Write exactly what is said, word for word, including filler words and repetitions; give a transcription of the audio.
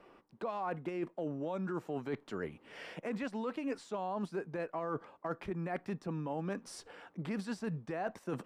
God gave a wonderful victory. And just looking at Psalms that, that are, are connected to moments gives us a depth of,